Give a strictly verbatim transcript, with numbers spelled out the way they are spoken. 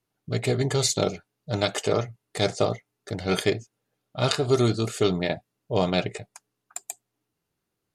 Mae Kevin Costner yn actor, cerddor, gynhyrchydd a chyfarwyddwr ffilmiau o America.